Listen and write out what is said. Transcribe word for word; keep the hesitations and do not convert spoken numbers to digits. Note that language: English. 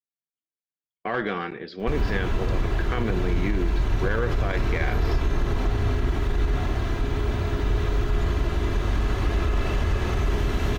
Argon is one example of a commonly used rarefied gas.